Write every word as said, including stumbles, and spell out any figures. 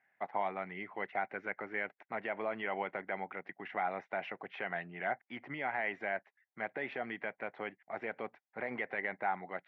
hallani, hogy hát ezek azért nagyjából annyira voltak demokratikus választások, hogy semennyire. Itt mi a helyzet? Mert te is említetted, hogy azért ott rengetegen támogat,